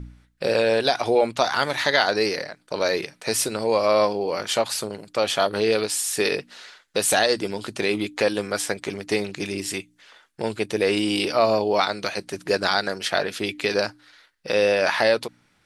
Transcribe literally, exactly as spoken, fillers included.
آه لا، هو مط... عامل حاجة عادية يعني طبيعية، تحس ان هو اه هو شخص من منطقة شعبية، بس بس عادي ممكن تلاقيه بيتكلم مثلا كلمتين انجليزي، ممكن تلاقيه اه هو عنده حتة جدعنة مش عارف ايه كده. آه حياته